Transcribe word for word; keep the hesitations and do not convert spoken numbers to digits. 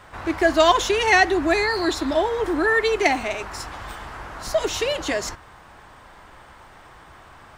because all she had to wear were some old Ruddy Dags. So she just